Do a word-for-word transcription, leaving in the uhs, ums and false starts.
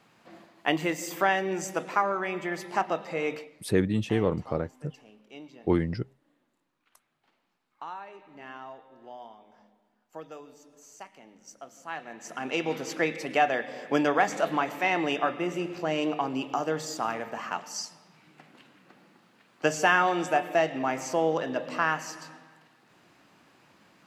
And his friends, the Power Rangers, Peppa Pig. Sevdiğin şey var mı karakter? Oyuncu. I now long for those seconds of silence I'm able to scrape together when the rest of my family are busy playing on the other side of the house. The sounds that fed my soul in the past